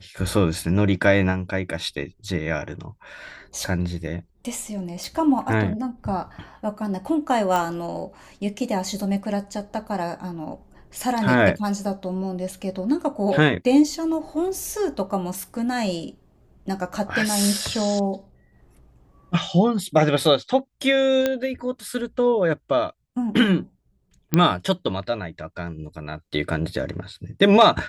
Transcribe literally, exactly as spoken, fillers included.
そうですね。乗り換え何回かして ジェイアール のし感じで。ですよね。しかも、あとはい。なんか、わかんない。今回は、あの、雪で足止め食らっちゃったから、あの、さらにってはい。感じだと思うんですけど、なんかこう、はい。電車の本数とかも少ない、なんか勝手あな印す象。まあ本、まあでもそうです。特急で行こうとすると、やっぱ、うんうん。まあ、ちょっと待たないとあかんのかなっていう感じでありますね。でもまあ、